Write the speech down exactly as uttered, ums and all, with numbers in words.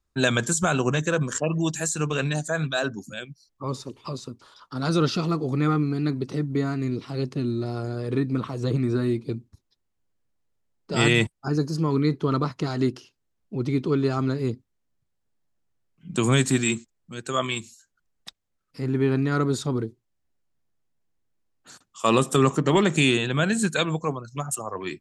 لما تسمع الاغنيه كده بمخارجه وتحس ان هو بيغنيها فعلا بقلبه، فاهم؟ حصل حصل. انا عايز ارشح لك اغنيه بقى، بما انك بتحب يعني الحاجات ال- الريتم الحزيني زي كده. عايز- ايه؟ عايزك تسمع اغنيه وانا بحكي عليكي، وتيجي تقول لي عامله ايه. دي اغنيتي دي تبع مين؟ اللي بيغنيها رامي صبري. خلاص، طب لو كنت بقول لك ايه، لما ننزل نتقابل بكره ما نسمعها في العربيه.